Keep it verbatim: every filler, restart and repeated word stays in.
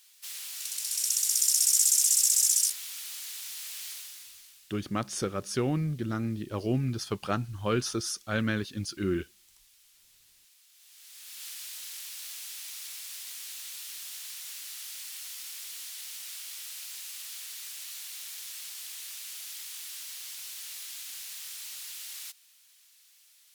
Durch Mazeration gelangen die Aromen des verbrannten Holzes allmählich ins Öl.